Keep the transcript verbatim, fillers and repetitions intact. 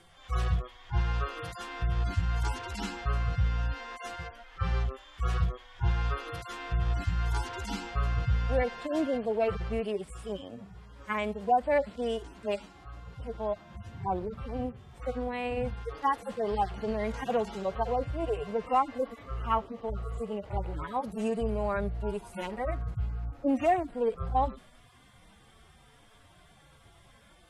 We're changing the way the beauty is seen, and whether it be with people are looking certain ways, the fact that they're loved and they're entitled to look at like beauty, regardless of how people are perceiving it right now, beauty norms, beauty standards, invariably it's all